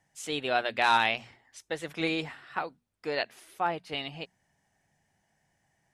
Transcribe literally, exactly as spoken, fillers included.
see the other guy, specifically how good at fighting he